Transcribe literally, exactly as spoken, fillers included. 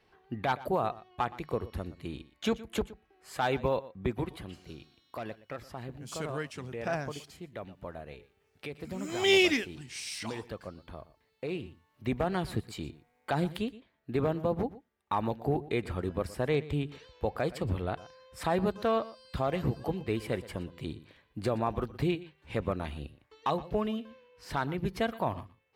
Dakua party करुथंती चुप चुप साइब बिगुड़छंती collector साहेब डेरा पड़िछि डंपड़ारे केते जण ग्रामवासी मिलित कंठ एई दिवान आसुछि काहेकि दिवान बाबू आमको ए झड़ी वर्षा रे एठी पकाइछ भला साइब तो थरे हुकुम देई सारिछंती जमा वृद्धि हेब नाही आउ पुणी सानी विचार कौन